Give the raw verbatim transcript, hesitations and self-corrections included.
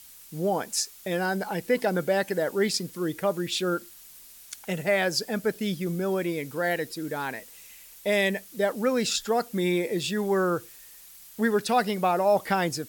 once. And on, I think on the back of that Racing for Recovery shirt, it has empathy, humility, and gratitude on it. And that really struck me as you were, we were talking about all kinds of